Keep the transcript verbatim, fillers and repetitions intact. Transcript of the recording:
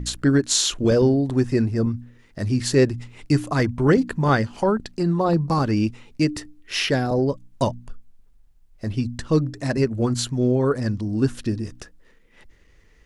spirit swelled within him, and he said, "If I break my heart in my body, it shall up." And he tugged at it once more and lifted it.